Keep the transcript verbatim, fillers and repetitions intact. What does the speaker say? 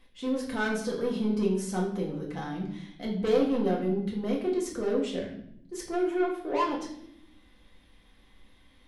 She was constantly hinting something of the kind and begging of him to make a disclosure. Disclosure of what?